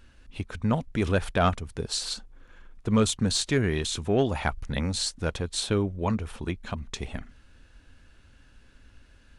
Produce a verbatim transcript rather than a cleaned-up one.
He could not be left out of this, the most mysterious of all the happenings that had so wonderfully come to him.